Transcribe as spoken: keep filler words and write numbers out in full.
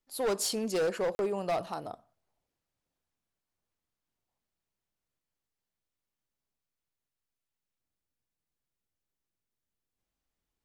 做清洁的时候会用到它呢？